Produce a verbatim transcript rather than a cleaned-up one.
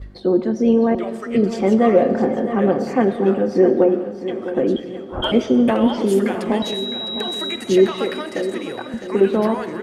书，就是因为以前的人可能他们看书就是为可以学新东西，然后汲取真理。比如说